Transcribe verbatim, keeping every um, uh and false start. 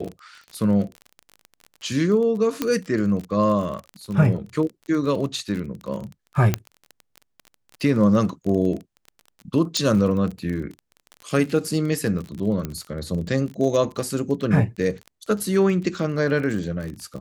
その、需要が増えてるのか、そはい。の、供給が落ちてるのかっはい。ていうのはなんかこう、どっちなんだろうなっていう、配達員目線だとどうなんですかね。その天候が悪化することにはい。よって、ふたつ要因って考えられるじゃないですか。